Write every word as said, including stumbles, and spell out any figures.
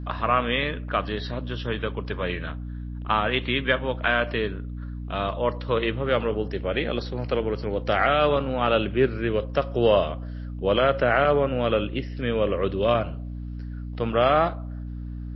হারামের কাজে সাহায্য সহযোগিতা করতে পারি না। আর এটি ব্যাপক আয়াতের অর্থ এভাবে আমরা বলতে পারি, আল্লাহ সুবহানাহু ওয়া তাআলা বলেছেন ওয়া তাআওয়ানু আলাল বিররি ওয়াত তাকওয়া ওয়া লা তাআওয়ানু আলাল ইসমি ওয়াল উদওয়ান, তোমরা